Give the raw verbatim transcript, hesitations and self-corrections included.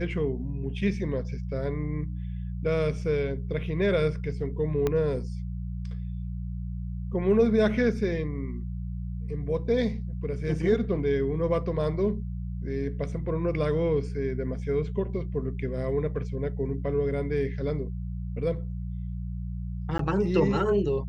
De hecho, muchísimas. Están las eh, trajineras, que son como unas, como unos viajes en, en bote, por así decir, Ujú. donde uno va tomando, eh, pasan por unos lagos eh, demasiado cortos, por lo que va una persona con un palo grande jalando, ¿verdad? Ah, van Y tomando.